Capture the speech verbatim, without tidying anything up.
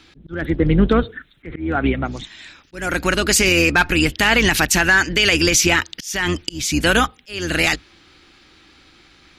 Dura siete minutos, que se lleva bien, vamos. Bueno, recuerdo que se va a proyectar en la fachada de la iglesia San Isidoro el Real.